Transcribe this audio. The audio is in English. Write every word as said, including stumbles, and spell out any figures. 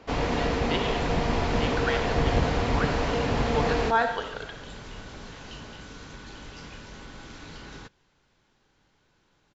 He granted him greatly for his livelihood.